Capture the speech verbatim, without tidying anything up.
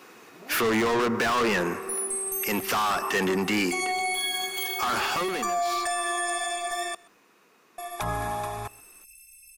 for your rebellion in thought and in deed. Our holiness